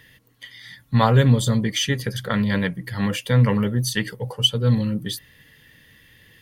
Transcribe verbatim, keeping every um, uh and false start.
მალე მოზამბიკში თეთრკანიანები გამოჩნდნენ, რომლებიც იქ ოქროსა და მონების